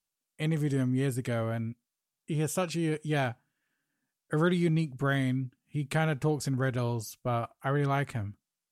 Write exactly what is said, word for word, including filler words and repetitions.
interviewed him years ago, and he has such a, yeah, a really unique brain. He kind of talks in riddles, but I really like him.